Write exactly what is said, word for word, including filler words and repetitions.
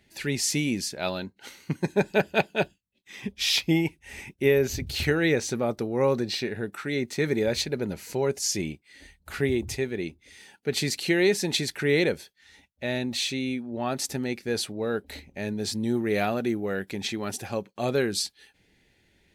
Three C's, Ellen. She is curious about the world and she, her creativity. That should have been the fourth C, creativity. But she's curious and she's creative. And she wants to make this work and this new reality work. And she wants to help others